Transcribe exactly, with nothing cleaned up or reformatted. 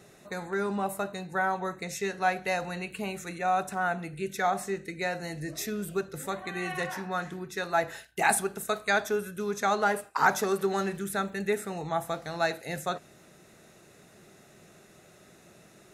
real motherfucking groundwork and shit like that when it came for y'all time to get y'all shit together and to choose what the fuck it is that you want to do with your life. That's what the fuck y'all chose to do with y'all life. I chose to want to do something different with my fucking life and fuck